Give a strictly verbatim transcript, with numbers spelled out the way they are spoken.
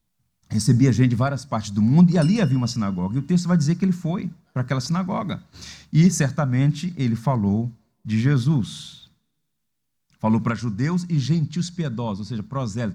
recebia gente de várias partes do mundo, e ali havia uma sinagoga. E o texto vai dizer que ele foi para aquela sinagoga. E certamente ele falou de Jesus. Falou para judeus e gentios piedosos, ou seja, prosélitos,